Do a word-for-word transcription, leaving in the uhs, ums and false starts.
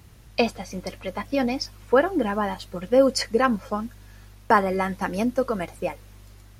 Estas interpretaciones fueron grabadas por Deutsche Grammophon para el lanzamiento comercial.